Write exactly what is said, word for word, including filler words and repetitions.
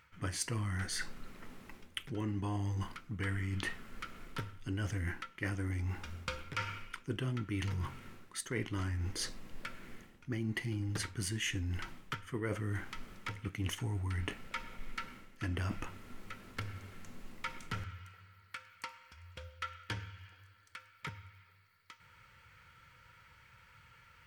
by stars. One ball buried, another gathering. The dung beetle, straight lines, maintains position, forever looking forward and up.